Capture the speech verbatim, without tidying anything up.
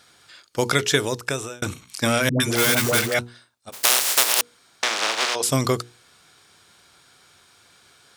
Pokračuje v odkaze Andrew Ehrenberga a som kok...